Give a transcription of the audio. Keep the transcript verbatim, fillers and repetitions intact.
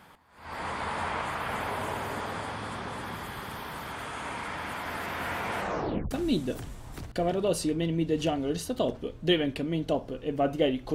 Mid, Cavaradossi che viene mid e jungler sta top, Draven che è main top e va a tirare il